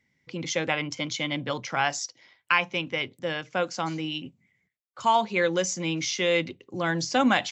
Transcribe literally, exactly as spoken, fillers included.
looking to show that intention and build trust. I think that the folks on the call here listening should learn so much